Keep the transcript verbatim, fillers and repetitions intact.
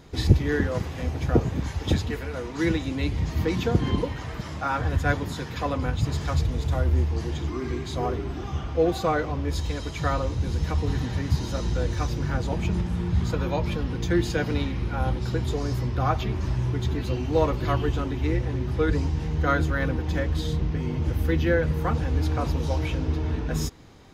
Exterior of the camper trailer, which has given it a really unique feature and look, um, and it's able to colour match this customer's tow vehicle, which is really exciting. Also on this camper trailer, there's a couple of different pieces that the customer has optioned. So they've optioned the two seventy um, Eclipse awning from Darche, which gives a lot of coverage under here, and including goes around and protects the, the fridge area at the front, and this customer's optioned a